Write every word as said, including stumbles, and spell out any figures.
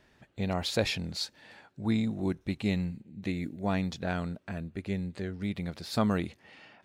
in our sessions, we would begin the wind down and begin the reading of the summary